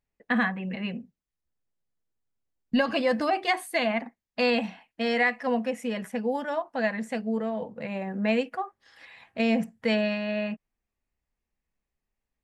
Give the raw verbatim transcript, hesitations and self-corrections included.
Ajá, dime, dime. Lo que yo tuve que hacer eh, era como que si el seguro, pagar el seguro eh, médico, este,